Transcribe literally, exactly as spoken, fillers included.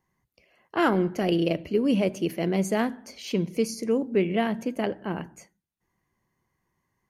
Hawn tajjeb li wieħed jifhem eżatt x'infissru bir-rati tal-qatt.